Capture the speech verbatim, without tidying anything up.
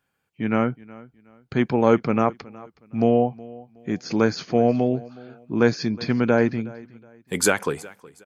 You know, people open up more. It's less formal, less intimidating. Exactly.